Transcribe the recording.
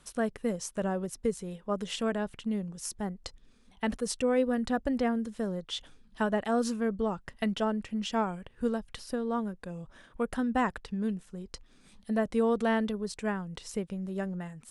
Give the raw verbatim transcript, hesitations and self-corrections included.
It's like this that I was busy while the short afternoon was spent, and the story went up and down the village, how that Elzevir Block and John Trenchard, who left so long ago, were come back to Moonfleet, and that the old lander was drowned, saving the young man's